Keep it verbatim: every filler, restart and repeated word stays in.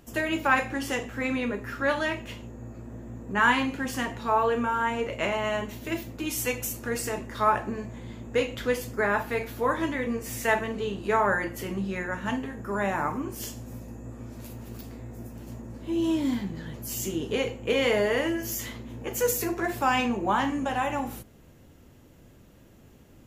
thirty-five percent premium acrylic, nine percent polyamide, and fifty-six percent cotton. Big Twist graphic, four hundred seventy yards in here, one hundred grams. And let's see, it is, it's a super fine one, but I don't